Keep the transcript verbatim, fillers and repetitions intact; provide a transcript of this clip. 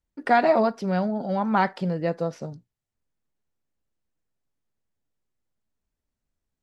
O cara é ótimo, é um- uma máquina de atuação.